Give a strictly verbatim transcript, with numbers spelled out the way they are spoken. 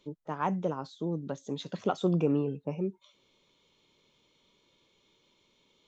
تعدِّل على الصوت، بس مش هتخلق صوت جميل، فاهم؟